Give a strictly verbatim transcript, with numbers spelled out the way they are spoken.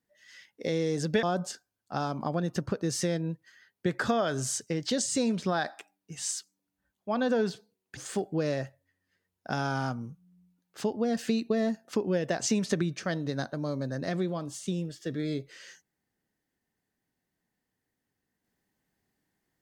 is a bit odd. Um, I wanted to put this in because it just seems like it's one of those footwear, um, footwear, feetwear, footwear that seems to be trending at the moment, and everyone seems to be.